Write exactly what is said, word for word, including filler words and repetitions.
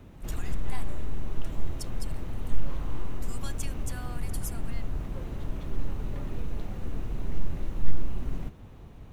결단은 동적절합니다. 두 번째 음절의 주석을